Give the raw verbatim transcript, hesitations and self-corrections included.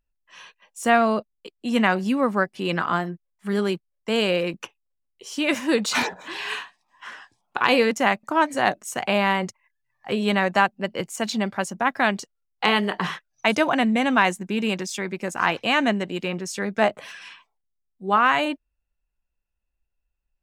So, you know, you were working on really big, huge biotech concepts, and, you know, that, that it's such an impressive background. And I don't want to minimize the beauty industry because I am in the beauty industry, but why